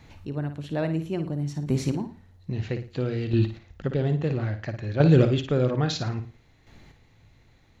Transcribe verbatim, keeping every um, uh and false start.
y bueno, pues la bendición con el Santísimo. En efecto, el, propiamente la Catedral del Obispo de Roma, San